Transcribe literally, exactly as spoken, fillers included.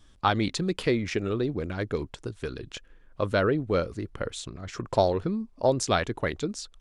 I meet him occasionally when I go to the village. A very worthy person. I should call him on slight acquaintance.